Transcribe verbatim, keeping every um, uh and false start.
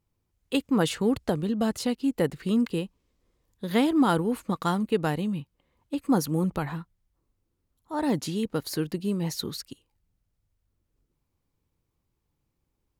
ایک مشہور تمل بادشاہ کی تدفین کے غیر معروف مقام کے بارے میں ایک مضمون پڑھا اور عجیب افسردگی محسوس کی۔